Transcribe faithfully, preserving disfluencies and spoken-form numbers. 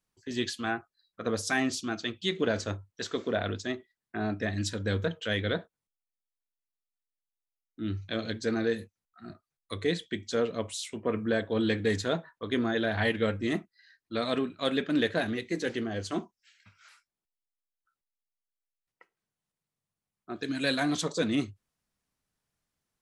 फिजिक्समा अथवा साइन्समा चाहिँ के कुरा छ त्यसको कुराहरू चाहिँ त्यहाँ एन्सर देऊ त ट्राई गर। एकजनाले okay picture of super black hole लेख्दैछ। Okay म यसलाई हाइड गरिदिएँ। ल अरू अरूले पनि लेख, हामी एकैचोटिमा हेर्छौँ। तिमीहरूलाई लाग्न सक्छ नि।